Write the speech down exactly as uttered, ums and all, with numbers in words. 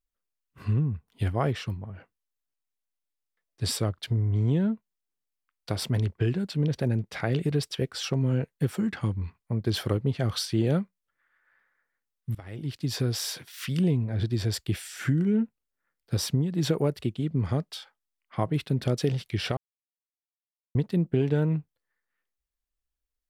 Hm, hier war ich schon mal. Das sagt mir, dass meine Bilder zumindest einen Teil ihres Zwecks schon mal erfüllt haben. Und das freut mich auch sehr, weil ich dieses Feeling, also dieses Gefühl, das mir dieser Ort gegeben hat, habe ich dann tatsächlich geschafft, mit den Bildern